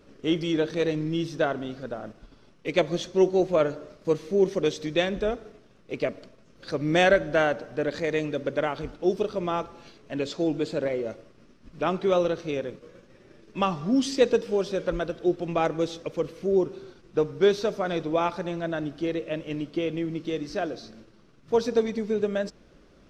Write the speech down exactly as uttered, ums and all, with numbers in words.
heeft die regering niets daarmee gedaan. Ik heb gesproken over vervoer voor de studenten. Ik heb gemerkt dat de regering de bedragen heeft overgemaakt en de schoolbussen rijden. Dank u wel, regering. Maar hoe zit het, voorzitter, met het openbaar busvervoer? De bussen vanuit Wageningen naar Nikeri en in Nikeri, nu Nikeri zelfs. Voorzitter, weet u hoeveel de mensen...